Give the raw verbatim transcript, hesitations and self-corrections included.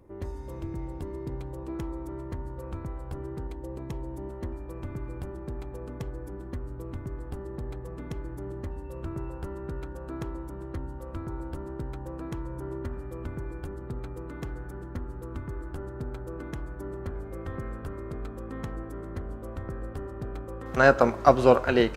На этом обзор аллейки